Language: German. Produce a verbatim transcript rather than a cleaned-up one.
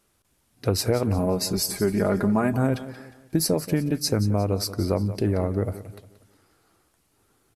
Das Herrenhaus ist für die Allgemeinheit bis auf den Dezember das gesamte Jahr geöffnet.